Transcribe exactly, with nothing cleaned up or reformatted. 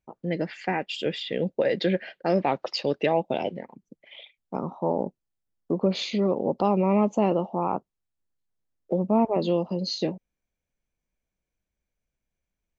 那个 fetch 就寻回，就是他会把球叼回来那样子。然后如果是我爸爸妈妈在的话，我爸爸就很喜欢。